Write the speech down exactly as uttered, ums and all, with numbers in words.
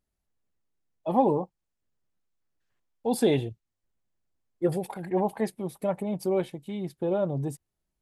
É valor. Ou seja, eu vou ficar, eu vou ficar esp- ficando que nem trouxa aqui esperando.